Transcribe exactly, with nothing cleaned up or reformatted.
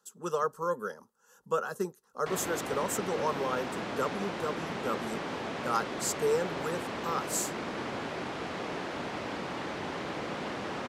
with our program. But I think our listeners can also go online to w w w dot stand with us